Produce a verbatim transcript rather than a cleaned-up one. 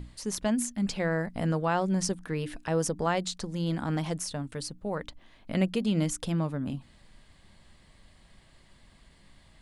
Suspense and terror and the wildness of grief, I was obliged to lean on the headstone for support, and a giddiness came over me.